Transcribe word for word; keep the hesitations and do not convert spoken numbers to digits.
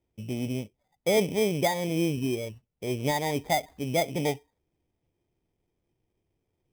Beat it. Every gun you give is not only tax deductible,